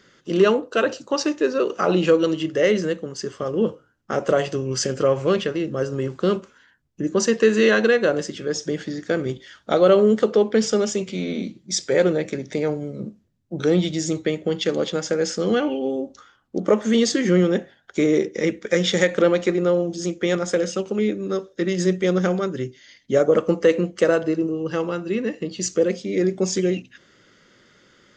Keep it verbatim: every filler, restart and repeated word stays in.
Ele é um cara que com certeza ali jogando de dez, né, como você falou, atrás do centroavante ali, mais no meio-campo, ele com certeza ia agregar, né, se tivesse bem fisicamente. Agora, um que eu tô pensando assim que espero, né, que ele tenha um grande desempenho com o Ancelotti na seleção é o, o próprio Vinícius Júnior, né? Porque a gente reclama que ele não desempenha na seleção como ele, não- ele desempenha no Real Madrid. E agora com o técnico que era dele no Real Madrid, né? A gente espera que ele consiga